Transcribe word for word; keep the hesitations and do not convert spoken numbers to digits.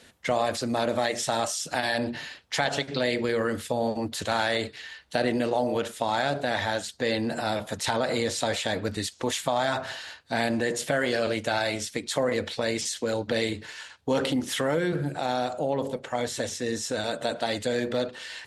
drives and motivates us. And tragically, we were informed today that in the Longwood fire, there has been a fatality associated with this bushfire. And it's very early days. Victoria Police will be working through uh, all of the processes uh, that they do. But